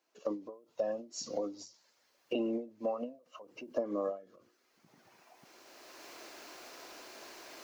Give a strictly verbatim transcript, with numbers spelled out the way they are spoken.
from both ends was in mid-morning for tea time arrival.